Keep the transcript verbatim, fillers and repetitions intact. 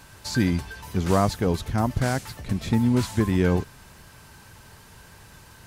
C is Roscoe's compact continuous video